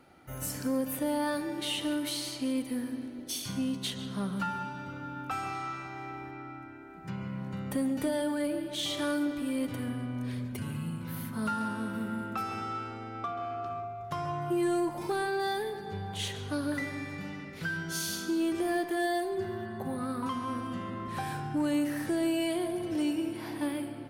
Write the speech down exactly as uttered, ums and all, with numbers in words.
坐在俺熟悉的机场，等待未上别的地方，又换了场喜乐灯光，为何夜里还